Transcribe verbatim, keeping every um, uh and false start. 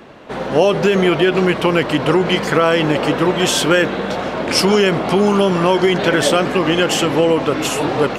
Odem i odjednom je to neki drugi kraj, neki drugi svet. Čujem puno, mnogo interesantnog, inače sam volao da, da